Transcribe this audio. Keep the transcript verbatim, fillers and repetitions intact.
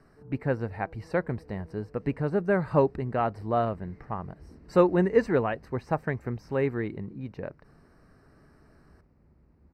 because of happy circumstances, but because of their hope in God's love and promise. So when the Israelites were suffering from slavery in Egypt,